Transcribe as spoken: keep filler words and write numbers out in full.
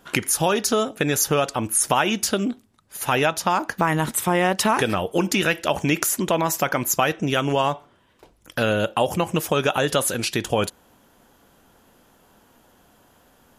gibt's heute, wenn ihr es hört, am zweiten Feiertag. Weihnachtsfeiertag. Genau. Und direkt auch nächsten Donnerstag am zweiten Januar äh, auch noch eine Folge Alters entsteht heute.